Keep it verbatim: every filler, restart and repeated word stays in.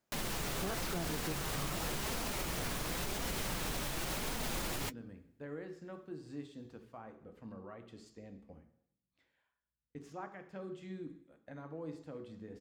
That's rather difficult. To me, there is no position to fight but from a righteous standpoint. It's like I told you, and I've always told you this,